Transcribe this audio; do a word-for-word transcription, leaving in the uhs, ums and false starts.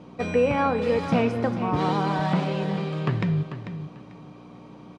The bill, you taste the wine.